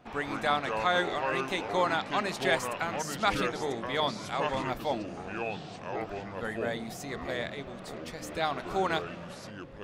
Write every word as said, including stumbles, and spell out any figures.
Bringing down a coyote on an in-kick corner on his chest and smashing the ball beyond Albon Lafont. Very rare you see a player able to chest down a corner